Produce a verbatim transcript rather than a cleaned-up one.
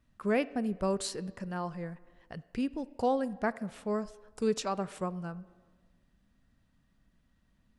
Great many boats in the canal here, and people calling back and forth to each other from them.